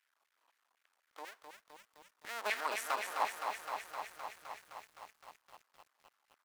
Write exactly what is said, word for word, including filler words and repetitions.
뭐 있어?